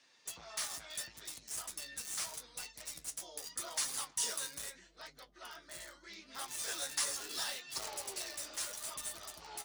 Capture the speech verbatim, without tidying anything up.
Please, I'm in the zone like AIDS full blown. I'm killing it like a blind man reading. I'm feeling it like.